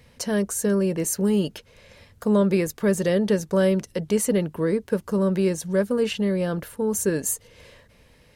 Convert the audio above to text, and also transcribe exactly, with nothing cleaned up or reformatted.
attacks earlier this week. Colombia's president has blamed a dissident group of Colombia's Revolutionary Armed Forces.